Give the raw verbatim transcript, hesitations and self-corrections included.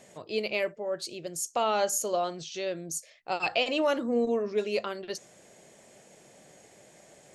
in airports, even spas, salons, gyms, uh, anyone who really understands